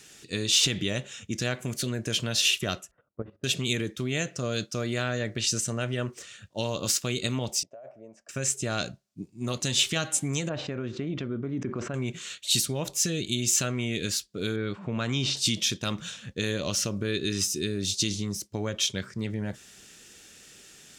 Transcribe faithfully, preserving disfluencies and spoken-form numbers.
y, siebie i to jak funkcjonuje też nasz świat. Bo jeśli coś mnie irytuje, to, to ja jakby się zastanawiam o, o swojej emocji, tak? Więc kwestia, no ten świat nie da się rozdzielić, żeby byli tylko sami ścisłowcy i sami y, humaniści, czy tam y, osoby z, y, z dziedzin społecznych, nie wiem jak